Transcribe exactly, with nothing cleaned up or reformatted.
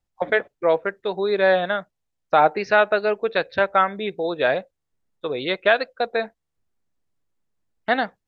Profit profit तो हो ही रहा है ना। साथ ही साथ अगर कुछ अच्छा काम भी हो जाए तो भैया क्या दिक्कत है है ना।